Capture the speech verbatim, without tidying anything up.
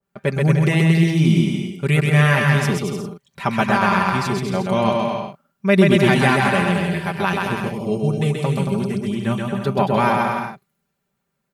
เป็นวูดเด้งที่เรียบง่ายที่สุดธรรมดาที่สุดแล้วก็ไม่ได้มีท่ายากอะไรเลยนะครับหลายคนบอกโอ้โหวูดเด้งต้องอย่างนี้อย่างนี้เนาะผมจะบอกว่า